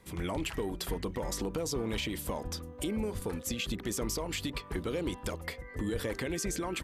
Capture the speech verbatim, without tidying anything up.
vom Lunchboat von der Basler Personenschifffahrt. Immer vom Dienstag bis am Samstag über den Mittag. Buchen können Sie das Lunchboat